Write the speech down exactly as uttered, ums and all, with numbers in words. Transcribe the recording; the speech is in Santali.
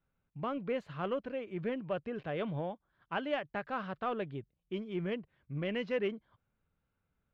ᱵᱟᱝ ᱵᱮᱥ ᱦᱟᱞᱚᱛ ᱨᱮ ᱤᱵᱷᱮᱱᱴ ᱵᱟᱹᱛᱤᱞ ᱛᱟᱭᱚᱢ ᱦᱚᱸ ᱟᱞᱮᱭᱟᱜ ᱴᱟᱠᱟ ᱦᱟᱛᱟᱣ ᱞᱟᱹᱜᱤᱫ ᱤᱧ ᱤᱵᱷᱮᱱᱴ ᱢᱮᱱᱮᱡᱟᱨᱤᱧ